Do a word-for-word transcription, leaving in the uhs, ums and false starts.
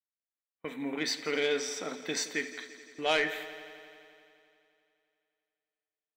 of Maurice Perez's artistic life,